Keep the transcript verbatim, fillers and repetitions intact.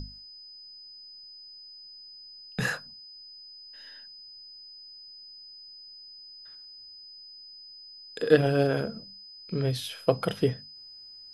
آه مش فكر فيها.